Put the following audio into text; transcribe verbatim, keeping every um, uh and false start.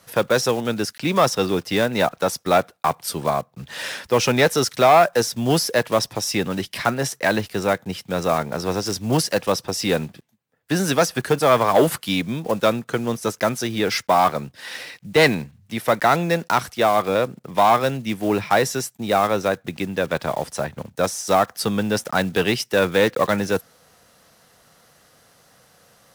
Verbesserungen des Klimas resultieren, ja, das bleibt abzuwarten. Doch schon jetzt ist klar, es muss etwas passieren und ich kann es ehrlich gesagt nicht mehr sagen. Also was heißt, es muss etwas passieren? Wissen Sie was, wir können es auch einfach aufgeben und dann können wir uns das Ganze hier sparen. Denn die vergangenen acht Jahre waren die wohl heißesten Jahre seit Beginn der Wetteraufzeichnung. Das sagt zumindest ein Bericht der Weltorganisation